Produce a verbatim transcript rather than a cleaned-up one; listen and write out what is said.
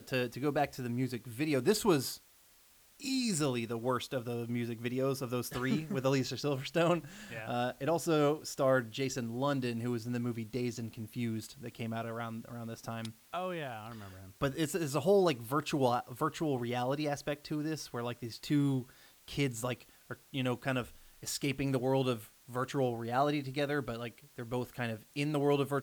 to, to go back to the music video, this was easily the worst of the music videos of those three with Alicia Silverstone. Yeah. Uh, it also starred Jason London, who was in the movie Dazed and Confused that came out around around this time. Oh yeah, I remember him. But it's it's a whole like virtual virtual reality aspect to this, where like these two kids like are, you know, kind of escaping the world of virtual reality together, but like they're both kind of in the world of virtual